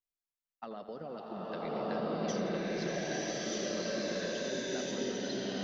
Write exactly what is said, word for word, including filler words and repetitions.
Elabora la comptabilitat i supervisa la contractació de documentació comptable necessària.